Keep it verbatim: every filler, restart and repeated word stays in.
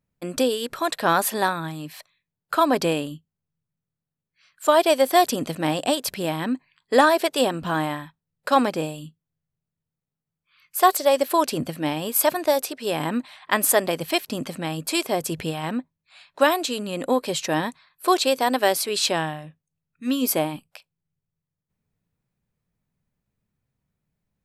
D Podcast Live. Comedy. Friday the thirteenth of May, eight p m, live at the Empire. Comedy. Saturday the fourteenth of May, seven thirty p m, and Sunday the fifteenth of May, two thirty p m, Grand Union Orchestra, fortieth Anniversary Show. Music.